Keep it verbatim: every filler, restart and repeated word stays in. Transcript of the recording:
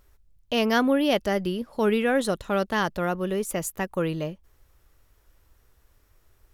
এঙামুৰি এটা দি শৰীৰৰ জঠৰতা আঁতৰাবলৈ চেষ্টা কৰিলে